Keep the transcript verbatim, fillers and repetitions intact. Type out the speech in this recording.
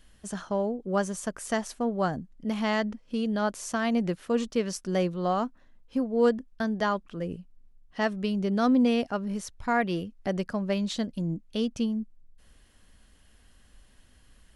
as a whole was a successful one, and had he not signed the fugitive slave law, he would undoubtedly have been the nominee of his party at the convention in eighteen